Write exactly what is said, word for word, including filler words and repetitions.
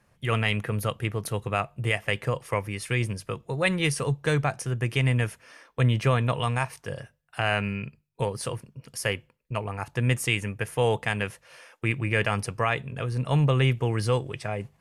your name comes up, people talk about the F A Cup for obvious reasons. But when you sort of go back to the beginning of when you joined, not long after, um, or sort of say not long after, mid-season, before kind of we, we go down to Brighton, there was an unbelievable result, which I